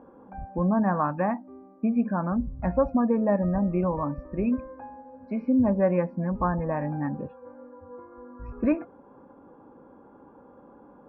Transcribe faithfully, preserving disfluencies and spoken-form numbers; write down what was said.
Bundan əlavə, fizikanın əsas modellərindən biri olan String, cisim nəzəriyyəsinin banilərindəndir. String